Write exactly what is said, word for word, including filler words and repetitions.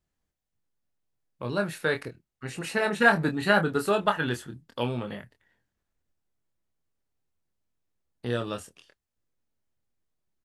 والله مش فاكر. مش مش مش ههبد مش ههبد بس هو البحر الاسود عموما يعني. يلا اسال.